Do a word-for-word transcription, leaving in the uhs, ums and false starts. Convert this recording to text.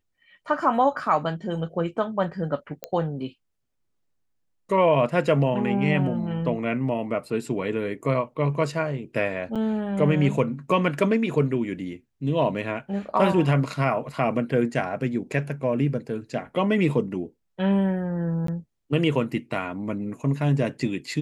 ถ้าคำว่าข่าวบันเทิงมันควรที่ต้องบันเทิงกับทุกคนดิก็ถ้าจะมออืงในแง่มุมตรงมนั้นมองแบบสวยๆเลยก็ก็ก็ใช่แต่อืก็ไม่มีคนมก็มันก็ไม่มีคนดูอยู่ดีนึกออกไหมฮะนึกออถ้าคุณกทำข่าวข่าวบันเทิงจ๋าไปอยู่แคตตากรีบันเทิงจ๋าก็ไม่มีคนดูอืมไม่มีคนติดตามมันค่อนข้างจะจืดชื